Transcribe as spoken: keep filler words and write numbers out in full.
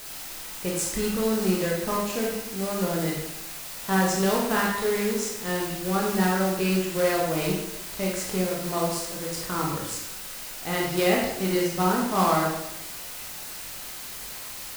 Its people, neither cultured nor learned, has no factories, and one narrow-gauge railway takes care of most of its commerce. And yet it is by far